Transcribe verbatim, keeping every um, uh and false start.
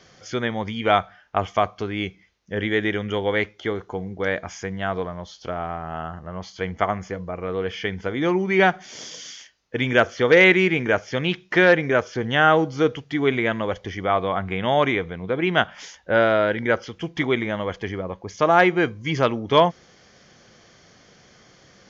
un'azione emotiva al fatto di rivedere un gioco vecchio che comunque ha segnato la nostra, la nostra infanzia barra adolescenza videoludica. Ringrazio Veri, ringrazio Nick, ringrazio Gnauz, tutti quelli che hanno partecipato, anche Inori che è venuta prima, uh, ringrazio tutti quelli che hanno partecipato a questa live, vi saluto.